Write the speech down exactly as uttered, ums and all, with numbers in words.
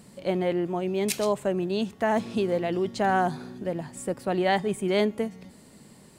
En el movimiento feminista y de la lucha de las sexualidades disidentes,